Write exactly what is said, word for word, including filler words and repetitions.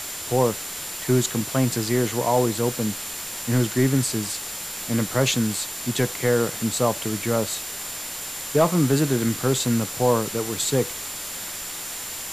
poor, to whose complaints his ears were always open, and whose grievances and impressions he took care himself to redress. He often visited in person the poor that were sick,